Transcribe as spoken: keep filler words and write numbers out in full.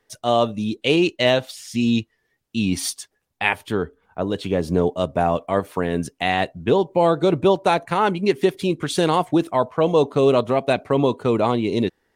of the A F C East after I let you guys know about our friends at Built Bar. Go to built dot com. You can get fifteen percent off with our promo code. I'll drop that promo code on you in a